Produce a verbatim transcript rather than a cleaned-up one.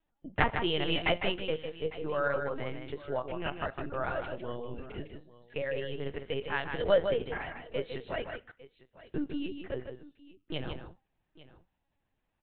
that's the end. I mean, I think if, if you're a woman, just walking in a parking garage alone is scary, even if it's daytime, because it was daytime. It's just like, it's just like spooky, because, you know, you know.